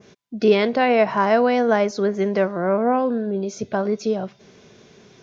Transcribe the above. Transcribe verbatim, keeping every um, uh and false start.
The entire highway lies within the rural municipality of